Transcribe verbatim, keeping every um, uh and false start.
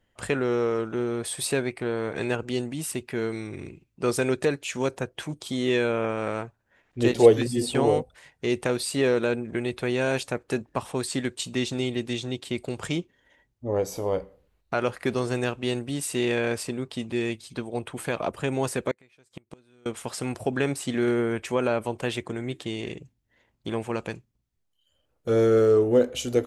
Après, le, le souci avec euh, un Airbnb, c'est que hum, dans un hôtel, tu vois, tu as tout qui est, euh, qui est à Nettoyer et tout, ouais. disposition et tu as aussi euh, la- le nettoyage, tu as peut-être parfois aussi le petit déjeuner et les déjeuners qui est compris. Ouais, c'est vrai. Alors que dans un Airbnb, c'est euh, c'est nous qui, dé- qui devrons tout faire. Après, moi, c'est pas quelque chose qui me pose euh, forcément problème si le, tu vois, l'avantage économique est, il en vaut la peine. Euh, ouais, je suis d'accord.